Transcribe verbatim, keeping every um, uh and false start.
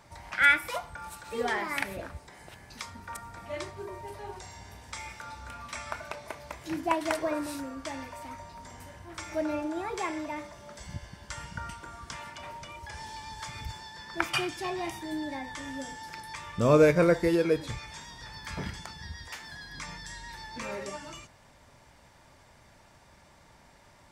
Hace, lo hace. Y ya llegó el momento, Alexa. Con el mío ya mira. Escúchale así, mira el tuyo. No, déjala que ella le eche.